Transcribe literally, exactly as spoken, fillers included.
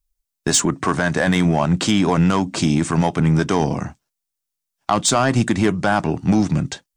This would prevent anyone, key or no key, from opening the door. Outside he could hear babble, movement.